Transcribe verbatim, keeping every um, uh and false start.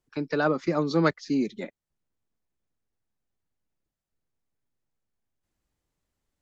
ممكن تلعبها في انظمه كتير يعني.